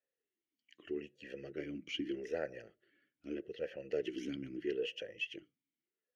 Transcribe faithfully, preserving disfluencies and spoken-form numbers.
Króliki wymagają przywiązania, ale potrafią dać w zamian wiele szczęścia.